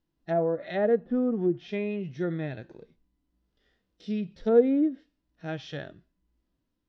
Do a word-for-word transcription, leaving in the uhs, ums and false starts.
our attitude would change dramatically. Ki toiv Hashem.